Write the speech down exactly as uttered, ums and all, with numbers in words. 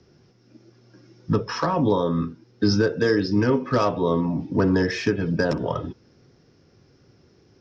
The problem is that there is no problem when there should have been one.